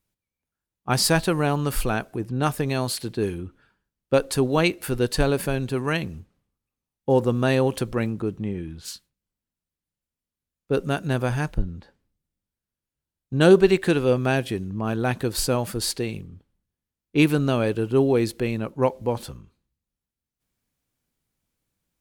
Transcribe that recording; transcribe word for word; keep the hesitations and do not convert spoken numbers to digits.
I sat around the flat with nothing else to do but to wait for the telephone to ring or the mail to bring good news. But that never happened. Nobody could have imagined my lack of self-esteem, even though it had always been at rock bottom.